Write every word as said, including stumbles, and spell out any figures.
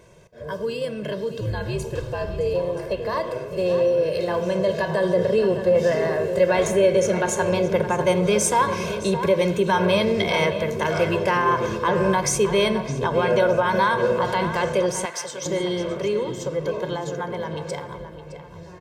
Avui hem rebut un avís per part d'E C A T de l'augment del cabal del riu per treballs de desembassament per part d'Endesa i preventivament, per tal d'evitar algun accident, la Guàrdia Urbana ha tancat els accessos del riu, sobretot per la zona de la Mitjana.